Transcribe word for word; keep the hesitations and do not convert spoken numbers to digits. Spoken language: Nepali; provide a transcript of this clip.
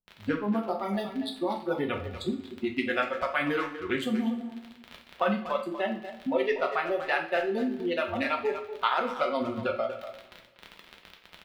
जब म तपाईलाई विश्वास गरेर भन्छु त्यति बेलाको तपाई मेरो रिसोमा अनि पछि चाहिँ मैले तपाईलाई जानकारी नै दिएर भनेर आरोप लगाउनुहुन्छ त